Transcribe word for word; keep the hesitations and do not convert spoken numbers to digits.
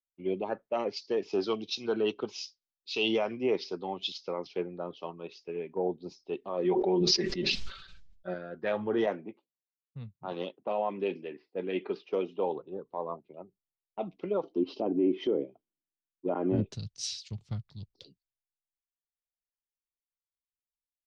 biliyordu. Hatta işte sezon içinde Lakers şey yendi ya işte Doncic transferinden sonra işte Golden State, aa yok Golden State değil. Denver'ı yendik. Hı. Hani tamam dediler işte Lakers çözdü olayı falan filan. Abi playoff'ta işler değişiyor ya. Yani evet, evet. Çok farklı.